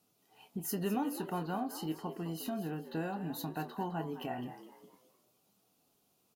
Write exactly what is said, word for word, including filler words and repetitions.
Il se demande cependant si les propositions de l'auteur ne sont pas trop radicales.